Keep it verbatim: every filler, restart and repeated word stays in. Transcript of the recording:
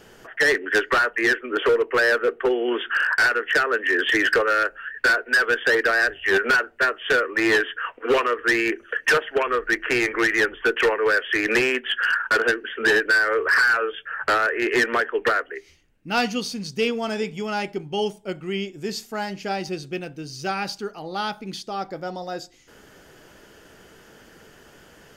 game, because Bradley isn't the sort of player that pulls out of challenges. He's got a that never say die attitude, and that that certainly is one of the just one of the key ingredients that Toronto F C needs and hopes now has uh, in Michael Bradley. Nigel, since day one, I think you and I can both agree this franchise has been a disaster, a laughingstock of M L S.